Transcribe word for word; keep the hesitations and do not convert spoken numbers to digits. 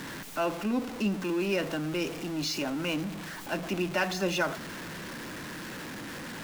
El club incloïa també, inicialment, activitats de joc.